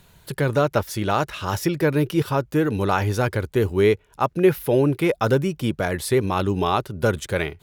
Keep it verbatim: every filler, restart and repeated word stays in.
کردہ تفصیلات حاصل کرنے کی خاطر ملاحظہ کرتے ہوئے اپنے فون کے عددی کی پیڈ سے معلومات درج کریں۔